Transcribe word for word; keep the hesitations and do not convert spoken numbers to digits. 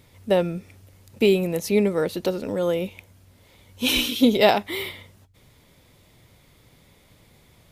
them being in this universe, it doesn't really... yeah.